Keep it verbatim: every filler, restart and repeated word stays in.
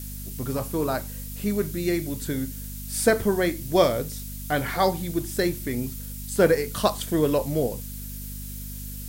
because I feel like he would be able to separate words and how he would say things so that it cuts through a lot more.